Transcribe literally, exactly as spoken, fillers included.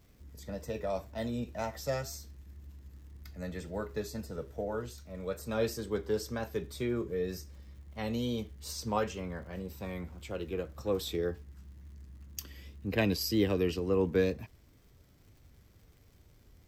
It's gonna take off any excess and then just work this into the pores. And what's nice is with this method too is any smudging or anything, I'll try to get up close here. You can kind of see how there's a little bit